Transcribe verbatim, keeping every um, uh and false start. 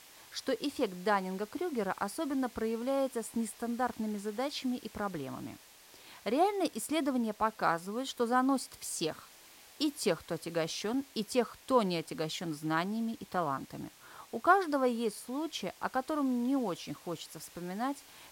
что эффект Даннинга-Крюгера особенно проявляется с нестандартными задачами и проблемами. Реальные исследования показывают, что заносит всех, и тех, кто отягощен, и тех, кто не отягощен знаниями и талантами. У каждого есть случаи, о котором не очень хочется вспоминать,